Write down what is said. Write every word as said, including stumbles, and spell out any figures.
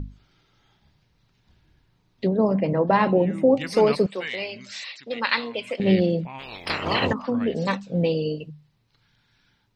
Đúng rồi, phải nấu ba bốn You phút given sôi up sùng sục lên. things to Nhưng mà ăn become cái sợi mì cá nó không bị nặng compromises. nề.